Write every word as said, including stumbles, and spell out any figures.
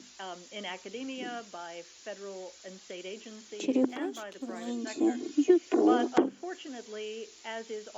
um, in academia, by federal and state agencies, and by the private sector. But unfortunately, as is